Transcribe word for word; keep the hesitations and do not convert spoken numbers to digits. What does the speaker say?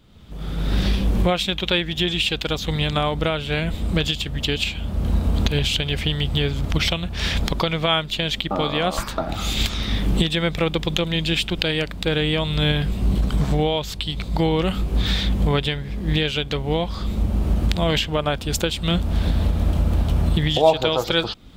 Właśnie tutaj widzieliście teraz u mnie na obrazie, będziecie widzieć, to jeszcze nie filmik nie jest wypuszczony, pokonywałem ciężki podjazd. Jedziemy prawdopodobnie gdzieś tutaj jak te rejony włoskich gór, bo będziemy wjeżdżać do Włoch. No już chyba nawet jesteśmy i widzicie te ostre,